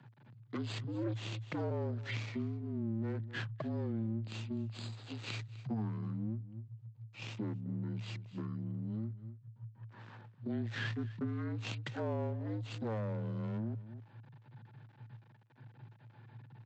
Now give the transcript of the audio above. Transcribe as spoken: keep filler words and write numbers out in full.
It's not stuff seen much going since the spring, said Miss Bennet. We should be as calm as I am.